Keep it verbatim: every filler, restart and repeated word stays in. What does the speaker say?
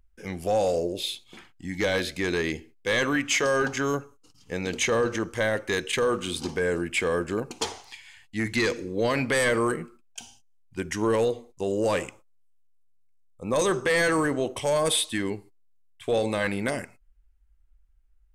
involves you guys get a battery charger and the charger pack that charges the battery charger. You get one battery, the drill, the light. Another battery will cost you twelve ninety-nine.